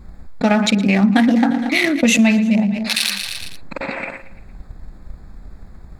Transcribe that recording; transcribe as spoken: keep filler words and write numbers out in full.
Fotoğraf çekiliyor onlarla. Hoşuma gidiyor.